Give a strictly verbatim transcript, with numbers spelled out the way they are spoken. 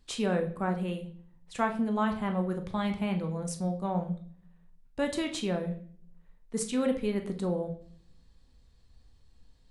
"Chio," cried he, striking a light hammer with a pliant handle and a small gong. "Bertuccio." The steward appeared at the door.